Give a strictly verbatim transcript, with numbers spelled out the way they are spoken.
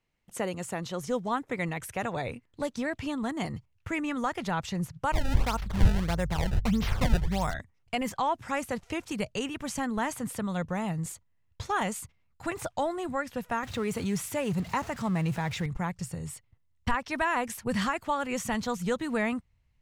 setting essentials you'll want for your next getaway, like European linen, premium luggage options, buttery soft linen leather bag, and so much more. And is all priced at fifty to eighty percent less than similar brands. Plus, Quince only works with factories that use safe and ethical manufacturing practices. Pack your bags with high-quality essentials you'll be wearing.